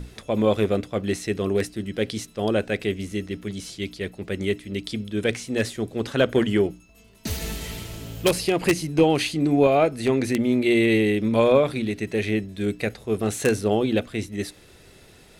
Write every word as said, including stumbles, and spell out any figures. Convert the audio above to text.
Trois morts et vingt-trois blessés dans l'ouest du Pakistan. L'attaque a visé des policiers qui accompagnaient une équipe de vaccination contre la polio. L'ancien président chinois Jiang Zemin est mort. Il était âgé de quatre-vingt-seize ans. Il a présidé